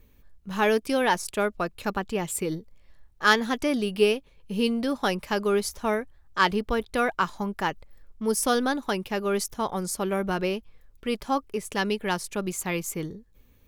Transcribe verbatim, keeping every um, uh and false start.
ভাৰতীয় ৰাষ্ট্ৰৰ পক্ষপাতী আছিল, আনহাতে লীগে হিন্দু সংখ্যাগৰিষ্ঠৰ আধিপত্যৰ আশংকাত মুছলমান সংখ্যাগৰিষ্ঠ অঞ্চলৰ বাবে পৃথক ইছলামিক ৰাষ্ট্ৰ বিচাৰিছিল।